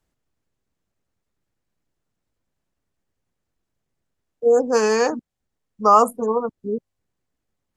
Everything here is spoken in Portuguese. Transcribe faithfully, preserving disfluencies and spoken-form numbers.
Uhum. Nossa, eu amo.